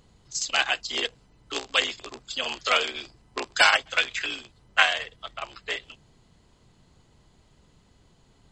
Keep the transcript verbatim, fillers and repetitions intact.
ស្នេហាជាតិទោះបីរូបខ្ញុំត្រូវរូបកាយត្រូវឈឺតែអត្តមគតិ